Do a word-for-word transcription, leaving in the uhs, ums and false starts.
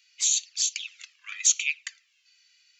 Steamed rice cake.